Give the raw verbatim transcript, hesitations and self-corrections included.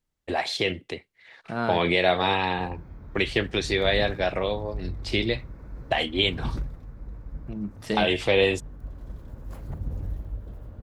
de la gente. Ah, Como que era más, por ejemplo, si vais al Garrobo en Chile, está lleno. mm, A sí. diferencia